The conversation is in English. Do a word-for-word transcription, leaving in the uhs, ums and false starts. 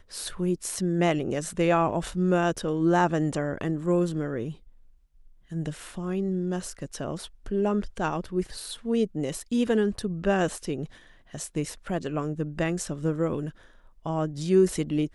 sweet-smelling as they are of myrtle, lavender, and rosemary, and the fine muscatels plumped out with sweetness even unto bursting, as they spread along the banks of the Rhone, are deucedly